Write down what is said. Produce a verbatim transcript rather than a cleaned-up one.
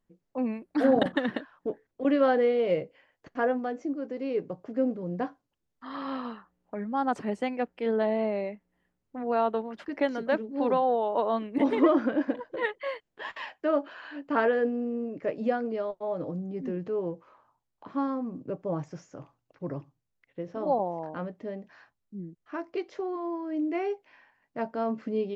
응. 어, 우- 우리 반에 다른 반 친구들이 막 구경도 온다? 얼마나 잘생겼길래. 뭐야, 너무 그치. 좋겠는데? 그리고, 부러워. 응. 또 다른, 그러니까 이 학년 응. 언니들도 한 몇 번 왔었어. 보러. 그래서 우와. 아무튼 응. 학기 초인데 약간 분위기가